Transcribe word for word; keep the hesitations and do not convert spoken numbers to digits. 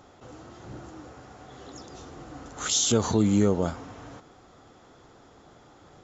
все хуево